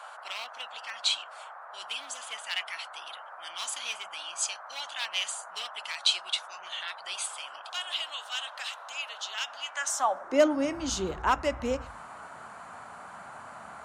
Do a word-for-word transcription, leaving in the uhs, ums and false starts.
próprio aplicativo. Podemos acessar a carteira na nossa residência ou através do aplicativo de forma rápida e célere. Para renovar a carteira de habilitação pelo M G App,